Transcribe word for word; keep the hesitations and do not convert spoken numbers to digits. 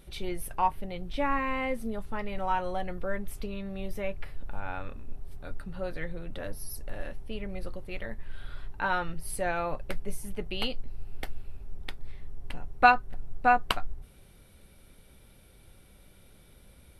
which is often in jazz, and you'll find it in a lot of Leonard Bernstein music, um, a composer who does uh, theater, musical theater. Um, so if this is the beat, bop, bop, bop, bop.